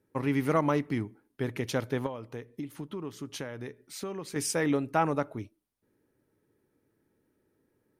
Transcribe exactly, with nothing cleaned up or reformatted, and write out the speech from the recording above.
non rivivrò mai più, perché certe volte il futuro succede solo se sei lontano da qui.